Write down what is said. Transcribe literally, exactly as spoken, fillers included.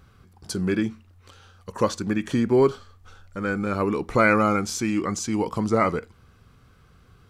to MIDI across the MIDI keyboard, and then uh, have a little play around and see and see what comes out of it.